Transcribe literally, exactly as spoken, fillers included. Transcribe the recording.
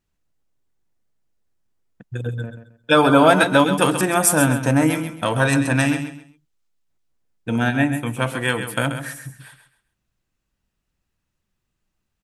لو لو انا لو انت قلت لي مثلا انت نايم او هل انت نايم، لما انا نايم فمش عارف اجاوب، فاهم؟